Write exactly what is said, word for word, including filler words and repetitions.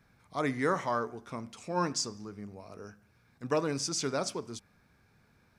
Out of your heart will come torrents of living water. And brother and sister, that's what this